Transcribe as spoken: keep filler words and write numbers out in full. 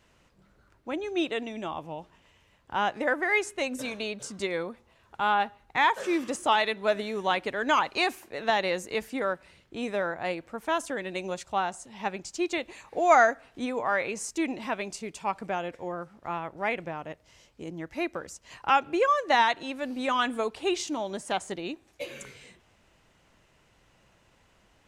when you meet a new novel, uh, there are various things you need to do uh, after you've decided whether you like it or not. If, that is, if you're either a professor in an English class having to teach it, or you are a student having to talk about it or uh, write about it in your papers. Uh, beyond that, even beyond vocational necessity,